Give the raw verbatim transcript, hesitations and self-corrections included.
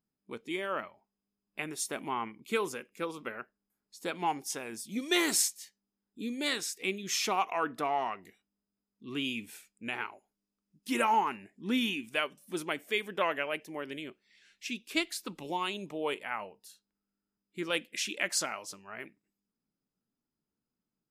with the arrow. And the stepmom kills it, kills the bear. Stepmom says, you missed! You missed, and you shot our dog. Leave now. Get on. Leave. That was my favorite dog. I liked him more than you. She kicks the blind boy out. He, like, she exiles him, right?